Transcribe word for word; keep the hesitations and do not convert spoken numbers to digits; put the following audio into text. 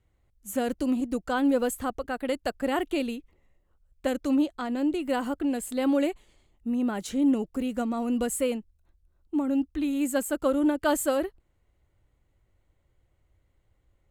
जर तुम्ही दुकान व्यवस्थापकाकडे तक्रार केली, तर तुम्ही आनंदी ग्राहक नसल्यामुळे मी माझी नोकरी गमावून बसेन, म्हणून प्लीज असं करू नका, सर.